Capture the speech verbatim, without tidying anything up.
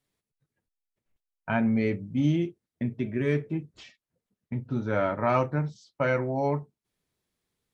and may be integrated into the router's firewall